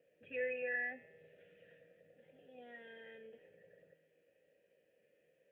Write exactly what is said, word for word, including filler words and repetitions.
interior, and